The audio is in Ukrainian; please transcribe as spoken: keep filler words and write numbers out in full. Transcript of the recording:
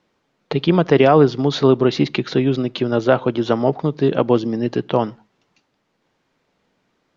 Такі матеріали змусили б російських союзників на Заході замовкнути або змінити тон.